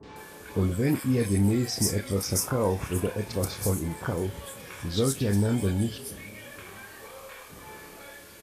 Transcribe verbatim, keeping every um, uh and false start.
Und wenn ihr dem Nächsten etwas verkauft oder etwas von ihm kauft, sollt ihr einander nicht